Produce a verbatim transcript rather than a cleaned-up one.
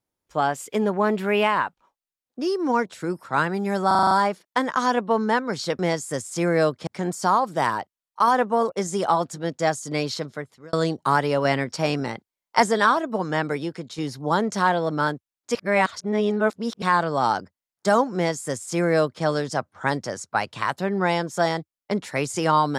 Plus, in the Wondery app. Need more true crime in your life? An Audible membership Miss a Serial Killer can solve that. Audible is the ultimate destination for thrilling audio entertainment. As an Audible member, you could choose one title a month to create a catalog. Don't miss The Serial Killer's Apprentice by Katherine Ramsland and Tracy Ullman.